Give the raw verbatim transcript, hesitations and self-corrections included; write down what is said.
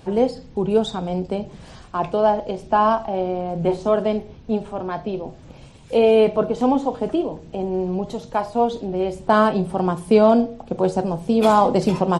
curiosamente, a todo este eh, desorden informativo. Eh, porque somos objetivo en muchos casos de esta información que puede ser nociva o desinformación